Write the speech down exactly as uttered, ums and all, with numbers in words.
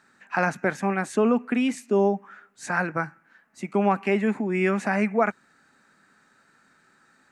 a las personas. Solo Cristo salva. Así como aquellos judíos hay guardados